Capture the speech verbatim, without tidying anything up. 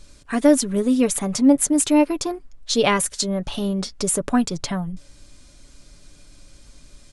"Are those really your sentiments, Mister Egerton?" she asked in a pained, disappointed tone.